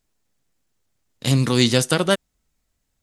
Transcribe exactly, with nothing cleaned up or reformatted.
En rodillas tardaría